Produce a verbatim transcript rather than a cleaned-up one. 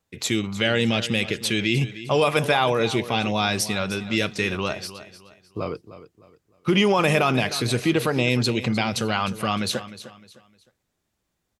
to very much make it to the eleventh hour as we finalize, you know, the, the updated list. Love it. Love it. Love it. Who do you want to hit on next? There's a few different names that we can bounce around from. Is there,